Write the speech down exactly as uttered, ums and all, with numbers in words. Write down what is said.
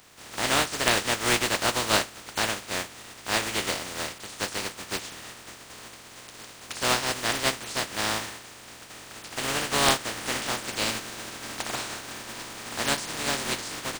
I know I said that I would never redo that level, but I don't care. I redid it anyway, just for the sake of completion. So I have ninety-nine percent now, and we're gonna go off and finish off the game. I know some of you guys will be disappointed